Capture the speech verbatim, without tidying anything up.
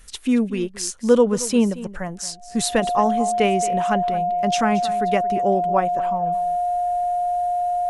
few weeks, little was seen of the prince, who spent all his days in hunting and trying to forget the old wife at home.